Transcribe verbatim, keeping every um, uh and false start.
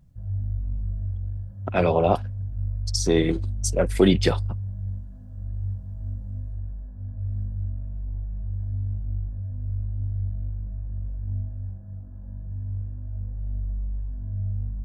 Alors là, c'est c'est la folie de carte.